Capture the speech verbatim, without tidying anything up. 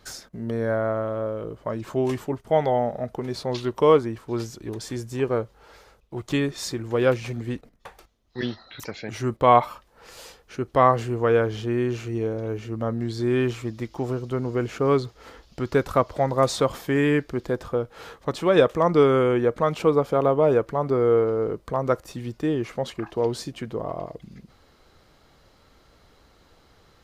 Mais euh, enfin, il faut, il faut le prendre en, en connaissance de cause et il faut et aussi se dire, euh, ok, c'est le voyage d'une vie. Oui, tout à fait. Je pars, je pars, je vais voyager, je vais, euh, je vais m'amuser, je vais découvrir de nouvelles choses. Peut-être apprendre à surfer, peut-être... euh, Enfin, tu vois, il y a plein de, il y a plein de choses à faire là-bas, il y a plein de, plein d'activités et je pense que toi aussi, tu dois,